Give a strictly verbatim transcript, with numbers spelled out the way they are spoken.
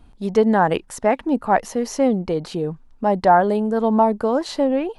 You did not expect me quite so soon, did you, my darling little Margot, chérie?